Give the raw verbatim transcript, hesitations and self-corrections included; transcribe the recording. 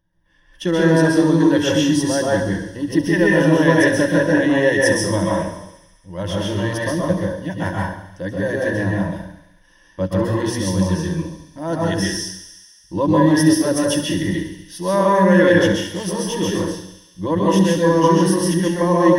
Вчера я забыл годовщине свадьбы, и теперь она желает закатать мои яйца в ванну. Ваша жена испанка? Нет. Тогда это не она. Патрульный снова зевнул. Адрес. Ломовый сто двадцать четыре. Слава Районович, что случилось? Горничная положила слишком мало